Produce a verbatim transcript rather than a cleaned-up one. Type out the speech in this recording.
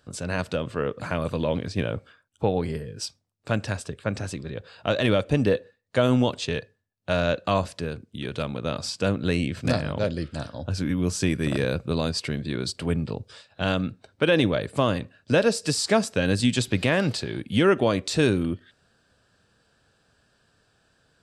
and have done for however long it's, you know, four years. Fantastic, fantastic video. Uh, anyway, I've pinned it. Go and watch it uh, after you're done with us. Don't leave now. No, don't leave now. As we will see the no. uh, the live stream viewers dwindle. Um, but anyway, fine. Let us discuss then, as you just began to, Uruguay two.